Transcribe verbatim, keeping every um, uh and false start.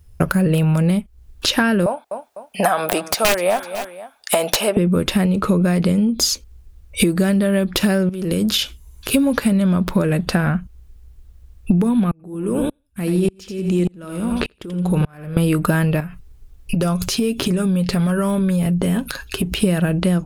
ka limone calo Nam Victoria, Entebbe Botanical Gardens, Uganda Reptile Village, ki mukene mapol ata. Boma Gulu aye tye dier loyo ki tung kumalo me Uganda. Dok tye kilomita maromo mia adek ki piero adek